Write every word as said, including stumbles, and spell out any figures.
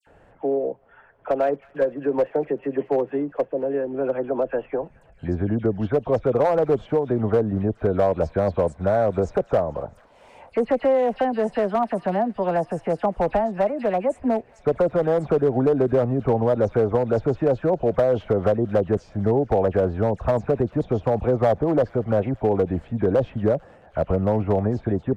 pour connaître l'avis de motion qui a été déposée concernant les nouvelles réglementations. Les élus de Bouzet procéderont à l'adoption des nouvelles limites lors de la séance ordinaire de septembre. Et c'était fin de saison cette semaine pour l'association Propage Vallée de la Gatineau. Cette fin de semaine se déroulait le dernier tournoi de la saison de l'association Propage Vallée de la Gatineau. Pour l'occasion, trente-sept équipes se sont présentées au Lac Sainte-Marie pour le défi de l'Achia. Après une longue journée, c'est l'équipe